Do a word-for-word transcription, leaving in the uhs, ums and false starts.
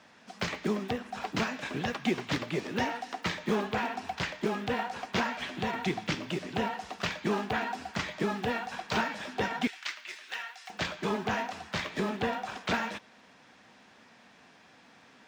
your left, right, left, get it, get it, get it, left, your right, your left, right, left, get it, get it, get it, left, your right, your left, right, left, get it, get it, left, your right, your left, right.